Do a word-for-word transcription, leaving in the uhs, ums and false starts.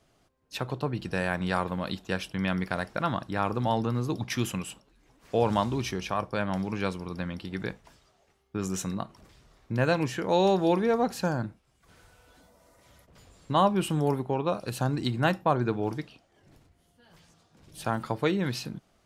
Shaco tabii ki de yani yardıma ihtiyaç duymayan bir karakter ama yardım aldığınızda uçuyorsunuz. Ormanda uçuyor. Çarpı hemen vuracağız burada deminki gibi. Hızlısından. Neden uçuyor? Oo, Warwick'e bak sen. Ne yapıyorsun Warwick orada? E sende Ignite var bir de Warwick. Sen kafayı yemişsin.